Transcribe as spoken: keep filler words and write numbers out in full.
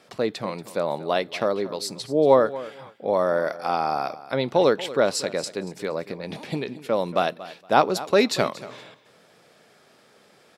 Playtone film, like Charlie Wilson's War, or, uh, I mean, Polar Express, I guess, didn't feel like an independent film, but that was Playtone.